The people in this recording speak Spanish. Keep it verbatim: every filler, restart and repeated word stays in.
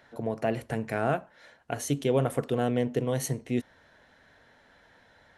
como tal estancada. Así que bueno, afortunadamente no he sentido